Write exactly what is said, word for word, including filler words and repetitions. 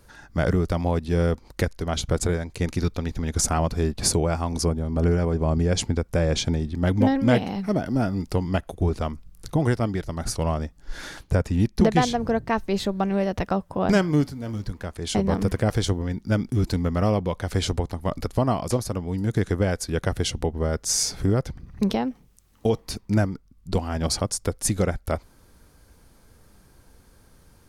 mert örültem, hogy kettő másodpercenként ki tudtam nyitni mondjuk a számat, hogy egy szó elhangzódjon belőle, vagy valami ilyesmi, tehát teljesen így meg, meg, meg, meg nem tudom, megkukultam. Konkrétan bírtam megszólalni. Tehát így ittunk is. De bent, amikor a kávéshopban ültetek, akkor... Nem, ült, nem ültünk kávéshopban. Tehát a kávéshopban nem ültünk be, mert alapban a kávéshopoknak van... Tehát van az Amsterdam úgy működik, hogy vehetsz, ugye a kávéshopokba vehetsz füvet. Igen. Ott nem dohányozhatsz, tehát cigarettát